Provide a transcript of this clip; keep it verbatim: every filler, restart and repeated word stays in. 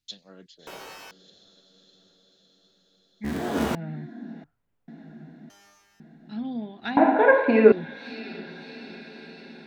road trip. Yeah. Oh, I I've got a few.